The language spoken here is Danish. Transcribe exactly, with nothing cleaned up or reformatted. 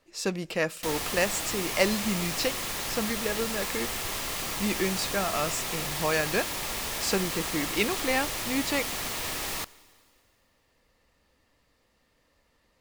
så vi kan få plads til alle de nye ting, som vi bliver ved med at købe. Vi ønsker os en højere løn, så vi kan købe endnu flere nye ting.